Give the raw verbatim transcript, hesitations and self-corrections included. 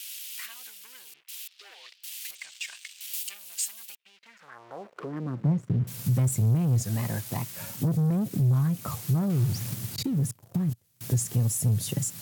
Powder blue, Ford pickup truck. During the summer vacations, my late grandma Bessie, Bessie May as a matter of fact, would make my clothes. She was quite the skilled seamstress.